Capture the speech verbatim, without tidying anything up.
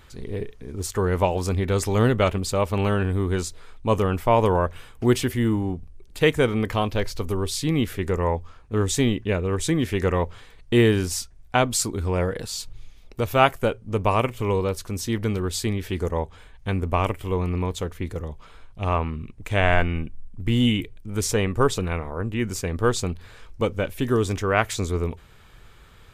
It, the story evolves, and he does learn about himself and learn who his mother and father are, which if you take that in the context of the Rossini Figaro, the Rossini, yeah, the Rossini Figaro is absolutely hilarious. The fact that the Bartolo that's conceived in the Rossini Figaro and the Bartolo in the Mozart Figaro um, can be the same person, and are indeed the same person, but that Figaro's interactions with him